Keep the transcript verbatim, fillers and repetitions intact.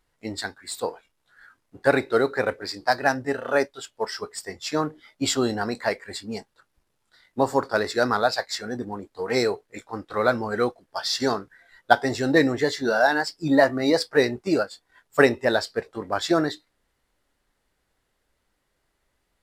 en San Cristóbal, un territorio que representa grandes retos por su extensión y su dinámica de crecimiento. Hemos fortalecido además las acciones de monitoreo, el control al modelo de ocupación, la atención de denuncias ciudadanas y las medidas preventivas frente a las perturbaciones